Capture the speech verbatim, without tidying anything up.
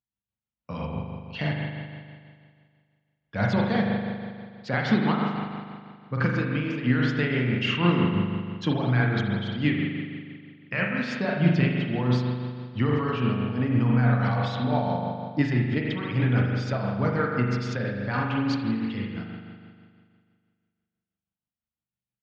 Okay. That's okay. It's actually wonderful because it means that you're staying true to what matters most to you. Every step you take towards your version of winning, no matter how small, is a victory in and of itself, whether it's setting boundaries, communicating them.